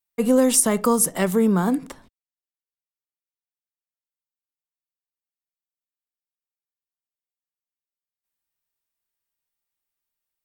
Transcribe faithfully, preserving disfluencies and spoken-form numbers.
Regular cycles every month?